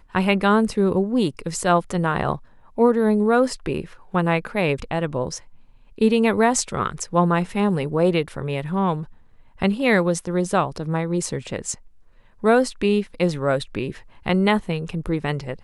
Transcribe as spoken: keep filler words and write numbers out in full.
I had gone through a week of self-denial, ordering roast beef when I craved edibles, eating at restaurants while my family waited for me at home, and here was the result of my researches. Roast beef is roast beef, and nothing can prevent it.